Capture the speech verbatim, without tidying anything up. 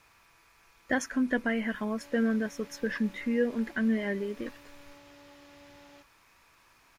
Das kommt dabei heraus, wenn man das so zwischen Tür und Angel erledigt.